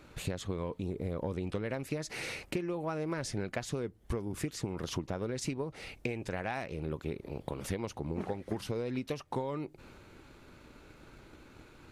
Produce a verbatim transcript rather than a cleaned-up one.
o, eh, o de intolerancias, que luego además, en el caso de producirse un resultado lesivo, entrará en lo que conocemos como un concurso de delitos con